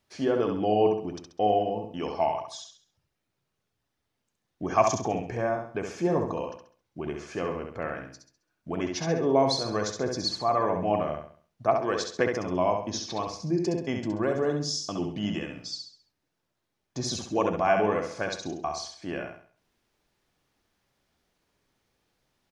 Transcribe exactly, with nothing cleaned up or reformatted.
fear the Lord with all your hearts. We have to compare the fear of God with the fear of a parent. When a child loves and respects his father or mother, that respect and love is translated into reverence and obedience. This is what the Bible refers to as fear.